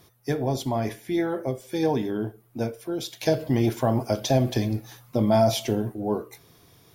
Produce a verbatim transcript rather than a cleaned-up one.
It was my fear of failure that first kept me from attempting the master work.